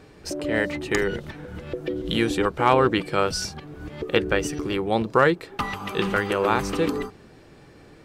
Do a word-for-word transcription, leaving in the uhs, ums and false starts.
Scared to use your power because it basically won't break. It's very elastic.